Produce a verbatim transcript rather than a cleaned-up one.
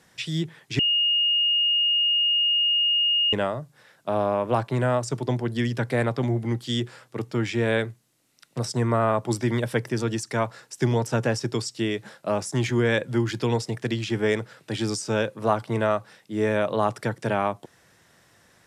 že vláknina se potom podílí také na tom hubnutí, protože vlastně má pozitivní efekty z hlediska stimulace té sytosti, snižuje využitelnost některých živin, takže zase vláknina je látka, která